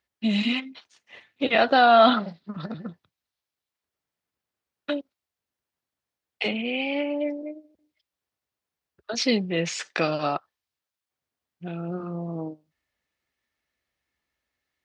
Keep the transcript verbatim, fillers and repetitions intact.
ええ、やだ。ええ。マジですか。うーん。